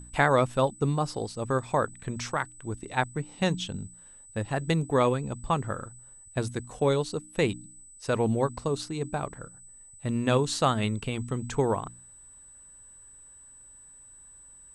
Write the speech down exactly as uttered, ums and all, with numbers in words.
Kara felt the muscles of her heart contract with the apprehension that had been growing upon her as the coils of fate settled more closely about her, and no sign came from Turan.